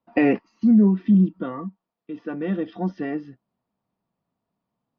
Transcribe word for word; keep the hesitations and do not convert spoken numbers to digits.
est sino-philippin et sa mère est française.